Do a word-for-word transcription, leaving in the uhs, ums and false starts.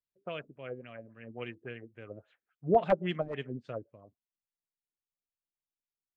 excited by Unai Emery and what he's doing at Villa. What have you made of him so far?